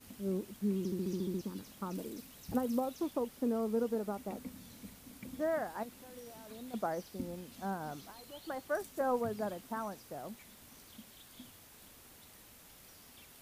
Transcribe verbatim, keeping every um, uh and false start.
through comedy. And I'd love for folks to know a little bit about that. Sure. I started out in the bar scene. Um, I guess my first show was at a talent show.